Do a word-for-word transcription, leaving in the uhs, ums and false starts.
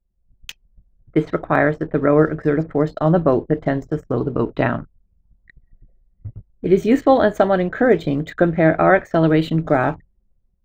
This requires that the rower exert a force on the boat that tends to slow the boat down. It is useful and somewhat encouraging to compare our acceleration graph